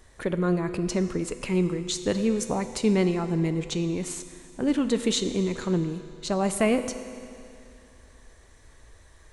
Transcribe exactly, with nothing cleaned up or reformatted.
Cred among our contemporaries at Cambridge that he was like too many other men of genius, a little deficient in economy. Shall I say it?